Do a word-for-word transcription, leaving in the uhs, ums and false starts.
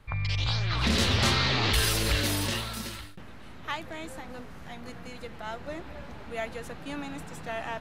Hi friends, I'm, I'm with Zimbabwe. We are just a few minutes to start up.